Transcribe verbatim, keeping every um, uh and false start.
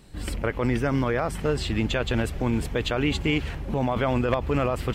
Preconizăm noi astăzi și din ceea ce ne spun specialiștii, vom avea undeva până la sfârșit